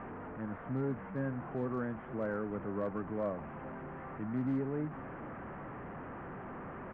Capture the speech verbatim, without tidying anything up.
in a smooth, thin quarter-inch layer with a rubber glove. Immediately,